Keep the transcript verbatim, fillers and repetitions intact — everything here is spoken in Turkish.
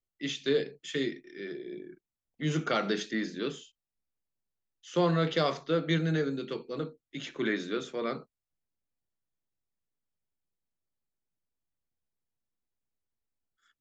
İşte şey e, Yüzük Kardeşliği izliyoruz. Sonraki hafta birinin evinde toplanıp iki kule izliyoruz falan.